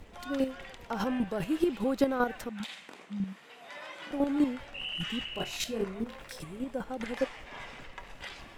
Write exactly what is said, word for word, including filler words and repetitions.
अहं बहिः भोजनार्थं करोमि इति पश्यन् खेदः भवति।